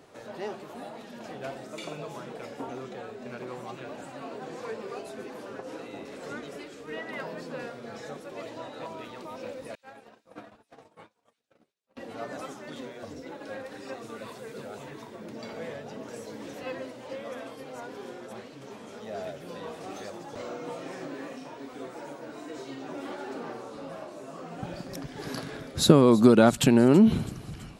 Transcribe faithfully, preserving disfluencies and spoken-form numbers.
¿Qué? ¿Qué fue? Sí, ya se está poniendo marica. Creo que tiene arriba una mierda. So, good afternoon.